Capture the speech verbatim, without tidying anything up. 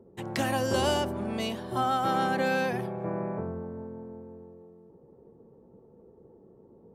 Gotta love me harder.